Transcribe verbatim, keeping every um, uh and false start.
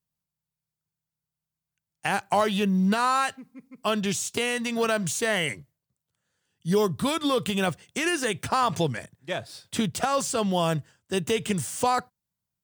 Are you not understanding what I'm saying? You're good looking enough. It is a compliment. Yes. To tell someone that they can fuck